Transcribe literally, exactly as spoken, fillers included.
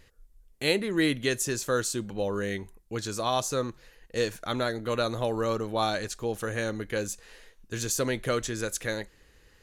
Andy Reid gets his first Super Bowl ring, which is awesome. If I'm not going to go down the whole road of why it's cool for him, because there's just so many coaches that's kind of